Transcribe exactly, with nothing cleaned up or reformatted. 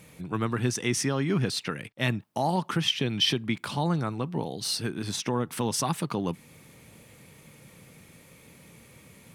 Remember his A C L U history. And all Christians should be calling on liberals, historic philosophical liberals,